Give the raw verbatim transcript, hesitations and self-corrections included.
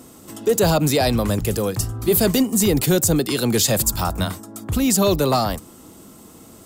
Bitte haben Sie einen Moment Geduld. Wir verbinden Sie in Kürze mit Ihrem Geschäftspartner. Please hold the line.